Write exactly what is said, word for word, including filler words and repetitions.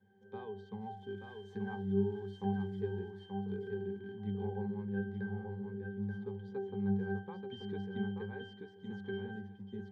Pas au sens de scénario, au sens d'écrire des, des grands romans américains, une histoire, tout ça, ça ne m'intéresse pas, puisque ce qui m'intéresse, c'est ce que je viens d'expliquer.